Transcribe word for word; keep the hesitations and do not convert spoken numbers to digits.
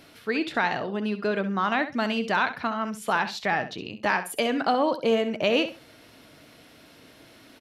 free trial when you go to monarchmoney.com slash strategy. That's M O N A